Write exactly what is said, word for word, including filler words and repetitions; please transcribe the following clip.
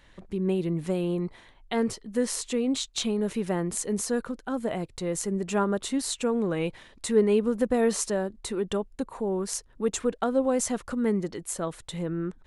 be made in vain, and this strange chain of events encircled other actors in the drama too strongly to enable the barrister to adopt the course which would otherwise have commended itself to him.